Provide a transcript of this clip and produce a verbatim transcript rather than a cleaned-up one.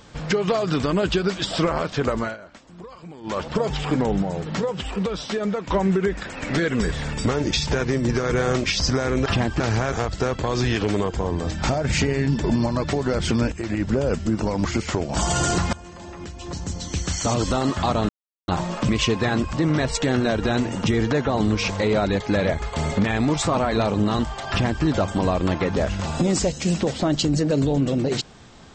Gözaltıdan gedib istirahat eləməyə. Bıraxmırlar, propuskun olmalıdır. Propuskuda istəyəndə qambirik vermir. Mən istədiyim idarənin işçilərində kənddə hər həftə pazı yığımını aparırlar. Hər şeyin monopoliyasını eləyiblər, büyük qalmışı soğan. Dağdan arana, meşədən, dim məskənlərdən geridə qalmış əyalətlərə, məmur saraylarından kəndli daxmalarına qədər. min səkkiz yüz doxsan ikinci ildə Londonda